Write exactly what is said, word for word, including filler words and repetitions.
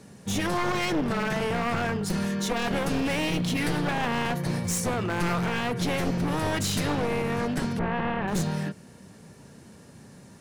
You in my arms, try to make you laugh. Somehow I can put you in the past.